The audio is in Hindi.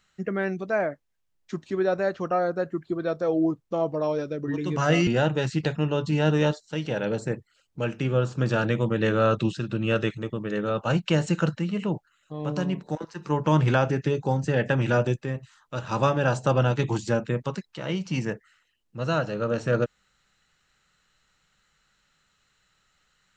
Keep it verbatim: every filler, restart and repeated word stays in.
मैन पता है, चुटकी बजाता है, छोटा हो जाता है, चुटकी बजाता है, वो इतना बड़ा हो जाता है, वो तो बिल्डिंग भाई इतना। यार वैसी टेक्नोलॉजी, यार यार सही कह रहा है वैसे। मल्टीवर्स में जाने को मिलेगा, दूसरी दुनिया देखने को मिलेगा। भाई कैसे करते हैं ये लोग? पता नहीं हाँ कौन से प्रोटॉन हिला देते हैं, कौन से एटम हिला देते हैं, और हवा में रास्ता बना के घुस जाते हैं। पता क्या ही चीज है। मजा आ जाएगा वैसे अगर